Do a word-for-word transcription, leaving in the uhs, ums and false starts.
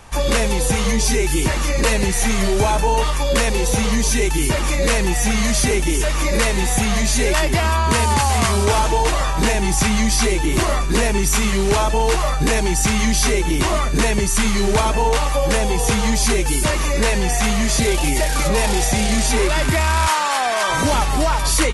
Let me see you shake it. Let me see you wobble. Let me see you shake it. Let me see you shake it. Let me see you shake it. Let me see you wobble. Let me see you shake it. Let me see you wobble. Let me see you shake it. Let me see you wobble. Let me see you shake it. Let me see you shake it. Let me see you shake it. Wop, wop, shake.